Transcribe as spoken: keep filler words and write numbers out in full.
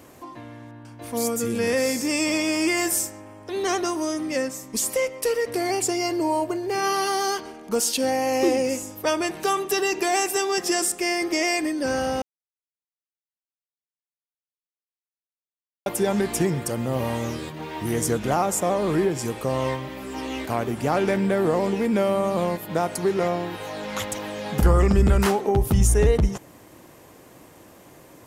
For the ladies, another one, yes. We stick to the girls so you know we not go stray. From it come to the girls and we just can't get enough. And the thing to know, raise your glass or raise your cup. Cause the girl them the round we know that we love. Girl, me no know how fi say this.